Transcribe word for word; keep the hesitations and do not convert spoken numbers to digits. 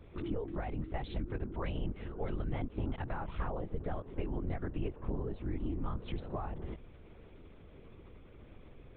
field writing session for the brain, or lamenting about how as adults they will never be as cool as Rudy and Monster Squad.